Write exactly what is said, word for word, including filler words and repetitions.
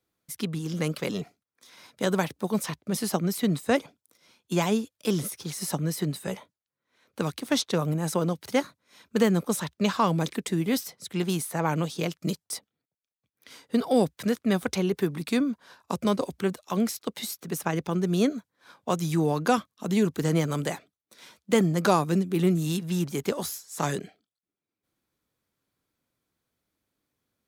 i bilen den kvelden. Vi hadde vært på konsert med Susanne Sundfør. Jeg elsker Susanne Sundfør. Det var ikke første gangen jeg så henne opptre, men denne konserten i Hamar Kulturhus skulle vise seg å være noe helt nytt. Hun åpnet med å fortelle publikum at hun hadde opplevd angst og pustebesvær i pandemien, og at yoga hadde hjulpet henne gjennom det. Denne gaven vil hun gi videre til oss, sa hun.